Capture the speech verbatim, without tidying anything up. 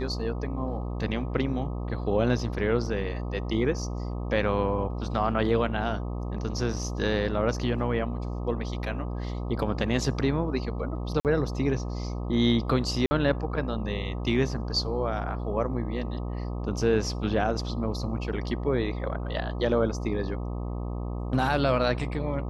graciosa. Yo tengo, tenía un primo que jugó en las inferiores de, de Tigres, pero pues no, no llegó a nada. Entonces, eh, la verdad es que yo no veía mucho fútbol mexicano. Y como tenía ese primo, dije, bueno, pues lo voy a ir a los Tigres. Y coincidió en la época en donde Tigres empezó a jugar muy bien, ¿eh? Entonces, pues ya después me gustó mucho el equipo y dije, bueno, ya, ya le voy a los Tigres yo. Nada, la verdad que qué,